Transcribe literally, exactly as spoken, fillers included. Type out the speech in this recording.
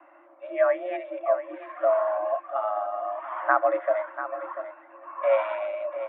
io ieri ho visto uh, Napoli-Fiorentina e